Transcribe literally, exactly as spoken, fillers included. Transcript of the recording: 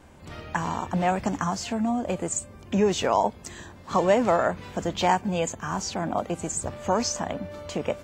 uh, American astronaut, it is usual. However, for the Japanese astronaut, it is the first time to get